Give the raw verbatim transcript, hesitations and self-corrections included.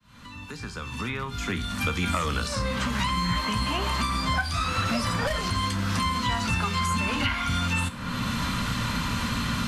This is a real treat for the owners. Where's Josh? Josh has gone to sleep.